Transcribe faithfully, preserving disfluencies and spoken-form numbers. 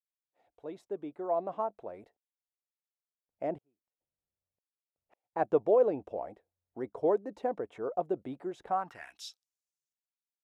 Place the beaker on the hot plate and heat. At the boiling point, record the temperature of the beaker's contents.